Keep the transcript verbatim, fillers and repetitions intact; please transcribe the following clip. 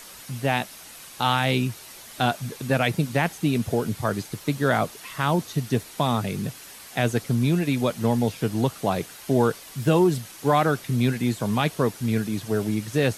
that I uh, that I think that's the important part, is to figure out how to define as a community what normal should look like for those broader communities or micro communities where we exist,